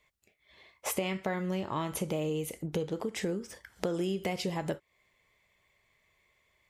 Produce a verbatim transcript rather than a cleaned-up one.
Stand firmly on today's biblical truth. Believe that you have the